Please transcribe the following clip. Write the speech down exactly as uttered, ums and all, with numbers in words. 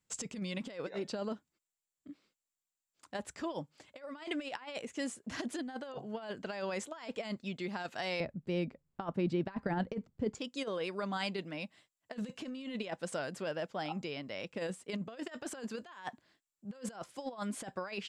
to communicate with yeah. each other. That's cool. It reminded me, I because that's another one that I always like, and you do have a big R P G background. It particularly reminded me of the community episodes where they're playing D and D, because in both episodes with that, those are full-on separation.